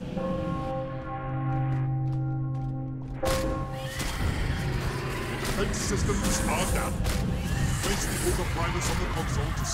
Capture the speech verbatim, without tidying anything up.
Defense systems are down. Place the Order Primus on the console to